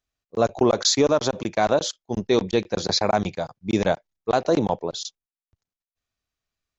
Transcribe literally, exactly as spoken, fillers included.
La col·lecció d'arts aplicades conté objectes de ceràmica, vidre, plata i mobles.